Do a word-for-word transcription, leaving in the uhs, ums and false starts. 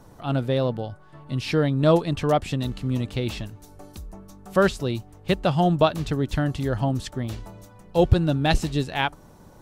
unavailable, ensuring no interruption in communication. Firstly, hit the home button to return to your home screen. Open the Messages app